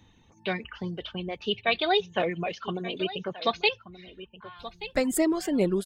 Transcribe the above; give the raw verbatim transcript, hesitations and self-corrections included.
don't cling between their teeth regularly, so most commonly we think of flossing. Pensemos en el uso